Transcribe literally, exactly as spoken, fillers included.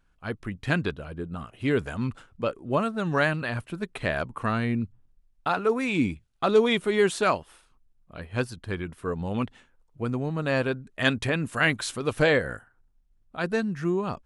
I pretended I did not hear them, but one of them ran after the cab, crying, "A louis! A louis for yourself!" I hesitated for a moment, when the woman added, "And ten francs for the fare." I then drew up.